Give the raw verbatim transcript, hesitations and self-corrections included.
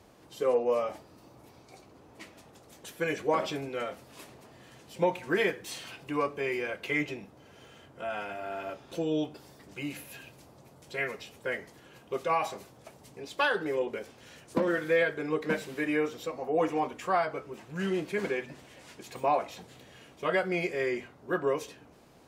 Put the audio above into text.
So, uh, let's finish watching uh, Smokey Ribs do up a uh, Cajun uh, pulled beef sandwich thing. Looked awesome. Inspired me a little bit. Earlier today I'd been looking at some videos and something I've always wanted to try but was really intimidated. It's tamales. So I got me a rib roast